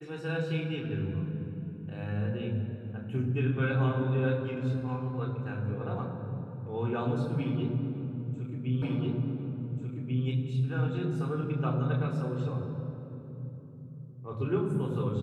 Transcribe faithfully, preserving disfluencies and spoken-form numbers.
Mesela şey diyebilirim ona. Ee, ne diyeyim? Yani Türklerin böyle Anadolu'ya girişi falan olarak biten diyorlar ama o yanlış bir bilgi. Çünkü bin, çünkü bin yetmiş birden önce sanırım bir Dandanakan Savaşı var. Hatırlıyor musun o savaşı?